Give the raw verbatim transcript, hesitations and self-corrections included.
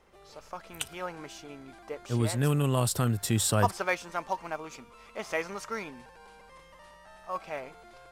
It's a fucking healing machine, you dipshit. It was nil nil last time the two sides. Observations on Pokemon evolution. It says on the screen. Okay.